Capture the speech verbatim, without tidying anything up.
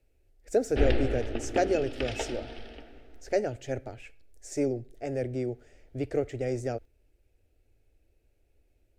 Chcem sa ťa opýtať, skadiaľ je tvoja sila? Skadiaľ čerpáš silu, energiu, vykročiť a ísť ďalej?